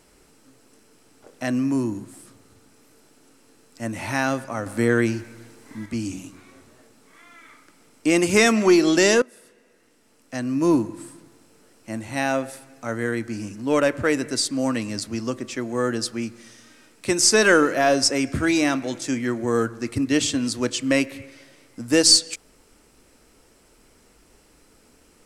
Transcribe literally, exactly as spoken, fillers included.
and move and have our very being. In him we live and move and have our very being. Lord, I pray that this morning as we look at your word, as we consider as a preamble to your word the conditions which make this